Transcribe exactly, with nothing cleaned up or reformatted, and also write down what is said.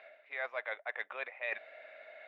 He has like a like a good head.